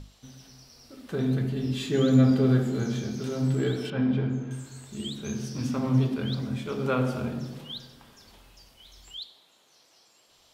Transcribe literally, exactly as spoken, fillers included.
tej takiej siły natury, która się prezentuje wszędzie. I to jest niesamowite, jak ona się odwraca.